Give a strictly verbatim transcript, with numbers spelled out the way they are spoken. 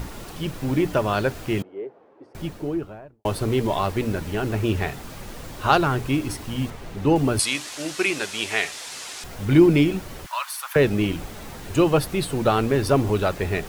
की पूरी तवालत के लिए इसकी कोई गैर मौसमी मुआविन नदियाँ नहीं हैं। हालांकि इसकी दो मज़ीद ऊपरी नदी हैं, ब्लू नील और सफ़ेद नील, जो वस्ती सूडान में जम हो जाते हैं।